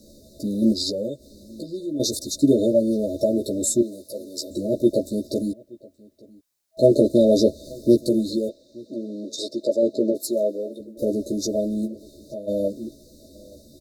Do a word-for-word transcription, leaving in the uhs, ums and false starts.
tým, že keď vidíme, že v tých štyroch evanjeliách, dajme tomu, sú niektoré nezhody, napríklad v niektorých, konkrétne, ale že v niektorých je, čo sa týka veľkej moci alebo období pred ukrižovaním,